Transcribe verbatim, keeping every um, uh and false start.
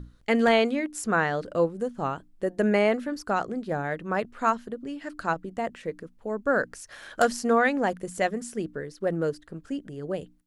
And Lanyard smiled over the thought that the man from Scotland Yard might profitably have copied that trick of poor Burke's, of snoring like the Seven Sleepers when most completely awake.